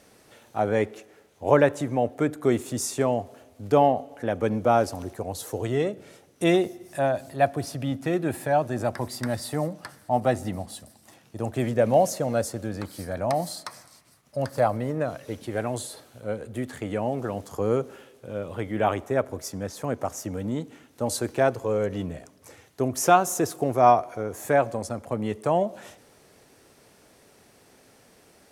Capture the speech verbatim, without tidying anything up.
avec relativement peu de coefficients dans la bonne base, en l'occurrence Fourier, et euh, la possibilité de faire des approximations en basse dimension. Et donc évidemment, si on a ces deux équivalences, on termine l'équivalence euh, du triangle entre euh, régularité, approximation et parcimonie dans ce cadre euh, linéaire. Donc ça, c'est ce qu'on va euh, faire dans un premier temps.